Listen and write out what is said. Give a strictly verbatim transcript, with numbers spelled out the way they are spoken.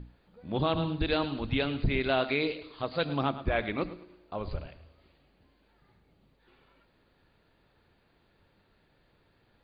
मुहानंदिराम मुदियांसेलागे हसन महत्यागिनुत अवसर आहे.